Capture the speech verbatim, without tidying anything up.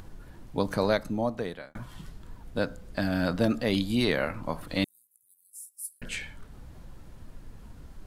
will collect more data that, uh, than a year of any search.